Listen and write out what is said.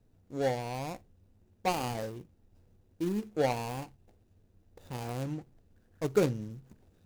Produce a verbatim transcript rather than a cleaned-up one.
我 buy equal time again